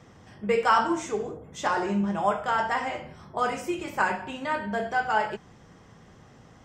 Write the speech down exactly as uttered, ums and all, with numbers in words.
बेकाबू शोर शालीन भनौट का आता है और इसी के साथ टीना दत्ता का